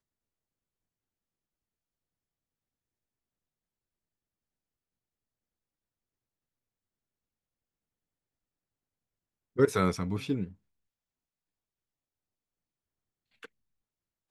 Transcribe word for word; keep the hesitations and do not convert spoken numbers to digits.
Ouais, c'est un, c'est un beau film.